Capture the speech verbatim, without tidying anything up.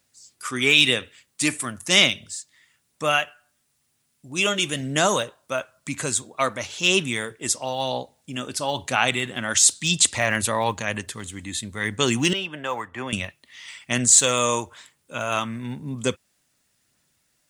creative, different things. But we don't even know it, but because our behavior is all, you know, it's all guided, and our speech patterns are all guided towards reducing variability. We didn't even know we're doing it. And so um, the